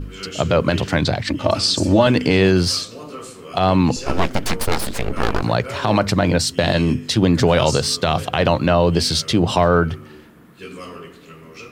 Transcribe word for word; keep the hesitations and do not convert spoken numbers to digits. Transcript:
about mental transaction costs. One is um, like, how much am I going to spend to enjoy all this stuff? I don't know. This is too hard.